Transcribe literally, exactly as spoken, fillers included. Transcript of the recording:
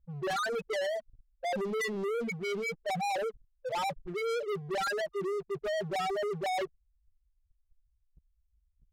ज्ञान के पहले नीलगिरी शहर राष्ट्रीय उद्यानक रूप से जानल जाइत